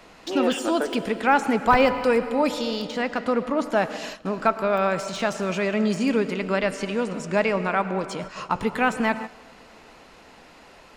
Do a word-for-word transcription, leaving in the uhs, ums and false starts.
Конечно, Высоцкий, прекрасный поэт той эпохи и человек, который просто, ну, как э, сейчас уже иронизируют или говорят серьезно, сгорел на работе, а прекрасный актер.